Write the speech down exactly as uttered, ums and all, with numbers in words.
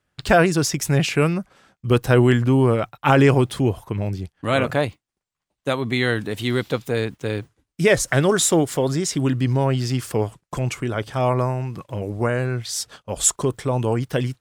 carry the Six Nations, but I will do uh, aller-retour, comme on dit. Right, uh, okay. That would be your, if you ripped up the, the... Yes, and also for this, it will be more easy for country like Ireland or Wales or Scotland or Italy